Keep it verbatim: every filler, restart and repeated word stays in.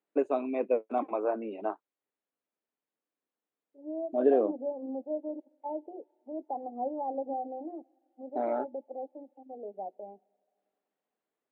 Song में तो इतना मजा नहीं है ना। ये समझ रहे हो? मुझे मुझे जो लगता है कि ये तन्हाई वाले गाने ना मुझे हाँ। डिप्रेशन में ले जाते हैं।